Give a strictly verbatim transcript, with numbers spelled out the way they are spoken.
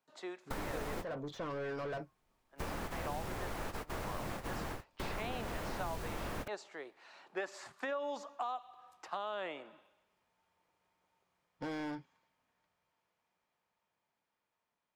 La bussano non la... Changes salvation history. This fills up time. Mm.